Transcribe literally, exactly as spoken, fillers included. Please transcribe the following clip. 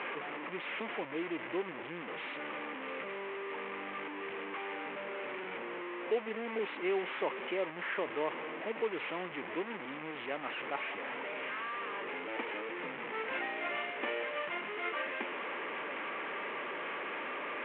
E o sanfoneiro Dominguinhos. Ouviremos Eu Só Quero um Xodó, composição de Dominguinhos e Anastácia.